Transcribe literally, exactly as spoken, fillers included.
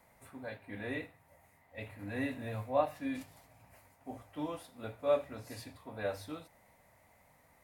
fut calculé et que les, les rois furent pour tous le peuple qui se trouvait à Suse.